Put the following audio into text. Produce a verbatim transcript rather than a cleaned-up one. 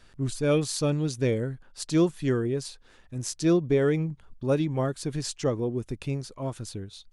Roussel's son was there, still furious, and still bearing bloody marks of his struggle with the king's officers.